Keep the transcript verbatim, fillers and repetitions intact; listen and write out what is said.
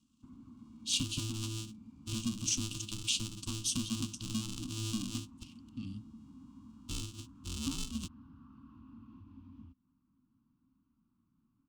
şekilleri şudur gibi bir şey tam sözü hatırlamıyorum.